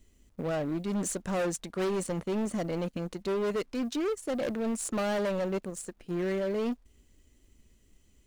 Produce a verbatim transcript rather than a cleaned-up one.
"Well, you didn't suppose degrees and things had anything to do with it, did you?" said Edwin, smiling a little superiorly.